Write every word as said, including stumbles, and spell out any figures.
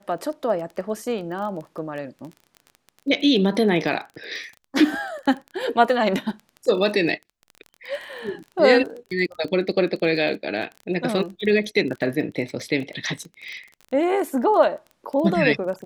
ぱちょっとはやってほしいなも含まれるの？いや、いい、待てないから。待てないんだ。そう、待てない。うん、やらなきゃいけないことはこれとこれとこれがあるから、なんかそのメールが来てんだったら全部転送してみたいな感じ。えー、すごい。行動力がす